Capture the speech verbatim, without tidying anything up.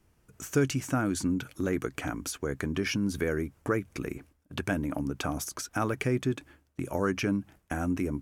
thirty thousand labour camps where conditions vary greatly depending on the tasks allocated, the origin and the